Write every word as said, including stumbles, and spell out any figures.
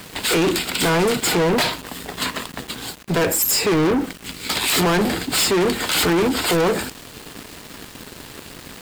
eight, nine, two. That's two. One, two, three, four,